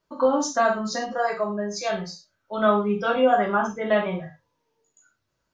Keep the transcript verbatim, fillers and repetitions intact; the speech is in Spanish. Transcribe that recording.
Consta de un centro de convenciones, un auditorio además de la arena.